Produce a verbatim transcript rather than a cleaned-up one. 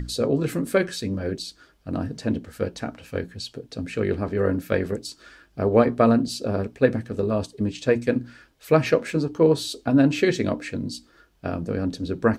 So all the different focusing modes, and I tend to prefer tap to focus, but I'm sure you'll have your own favourites. Uh, white balance, uh, playback of the last image taken, flash options of course, and then shooting options. Um, in terms of